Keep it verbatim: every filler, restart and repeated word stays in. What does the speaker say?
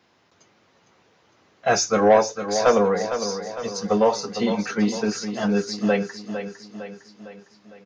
As the rod accelerates, its velocity increases and its length.